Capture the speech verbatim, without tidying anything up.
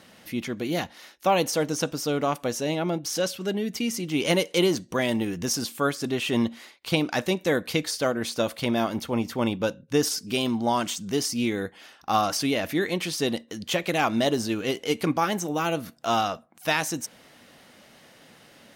future. But yeah, thought I'd start this episode off by saying I'm obsessed with a new T C G, and it, it is brand new. This is first edition. Came, I think their Kickstarter stuff came out in twenty twenty, but this game launched this year. Uh, so yeah, if you're interested, check it out. MetaZoo. It, it combines a lot of uh, facets